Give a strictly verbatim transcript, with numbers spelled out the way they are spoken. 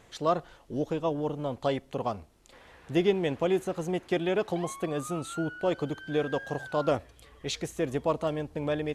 Шылар оқиға орнынан тайып тұрған. Дегенмен полиция қызметкерлері қылмыстың ізін суытпай күдіктілерді құрықтады. Ішкі істер департаментінің мәлімет